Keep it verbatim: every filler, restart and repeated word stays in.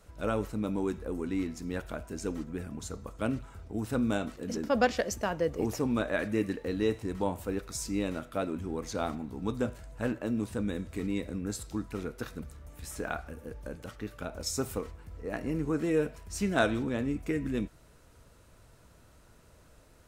راهو ثم مواد أولية لازم يقع التزود بها مسبقا، وثم برشا استعدادات، وثم إعداد الآلات. بون فريق الصيانة قالوا اللي هو رجع منذ مدة، هل أنه ثم إمكانية أن الناس الكل ترجع تخدم في الساعة الدقيقة الصفر؟ يعني هذا سيناريو يعني كان بالإمكان.